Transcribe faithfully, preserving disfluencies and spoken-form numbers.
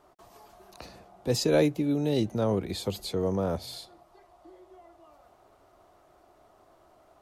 Be sy'n rhaid i fi wneud nawr i sortio fo mas?